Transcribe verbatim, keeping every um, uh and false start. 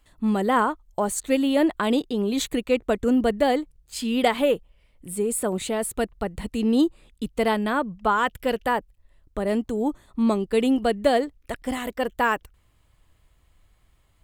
मला ऑस्ट्रेलियन आणि इंग्लिश क्रिकेटपटूंबद्दल चीड आहे, जे संशयास्पद पद्धतींनी इतरांना बाद करतात, परंतु मंकडिंगबद्दल तक्रार करतात.